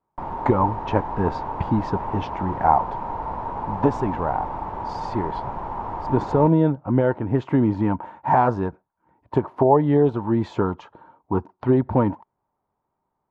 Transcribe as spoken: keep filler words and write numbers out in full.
Go check this piece of history out. This thing's rad. Seriously. Smithsonian American History Museum has it. It took four years of research with three point